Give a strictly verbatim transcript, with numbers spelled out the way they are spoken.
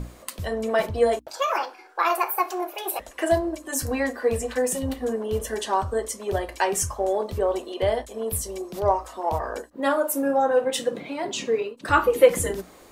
And you might be like, Caroline, why is that stuff in the freezer? Because I'm this weird crazy person who needs her chocolate to be like ice cold to be able to eat it. It needs to be rock hard. Now let's move on over to the pantry. Coffee fixin'.